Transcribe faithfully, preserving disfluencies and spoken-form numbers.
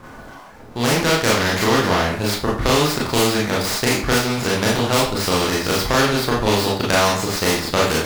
Lame Duck Governor George Ryan has proposed the closing of state prisons and mental health facilities as part of his proposal to balance the state's budget.